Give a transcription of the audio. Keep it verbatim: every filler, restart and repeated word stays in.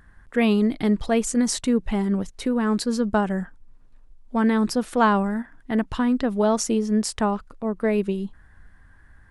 Drain and place in a stew pan with two ounces of butter, one ounce of flour, and a pint of well-seasoned stock or gravy.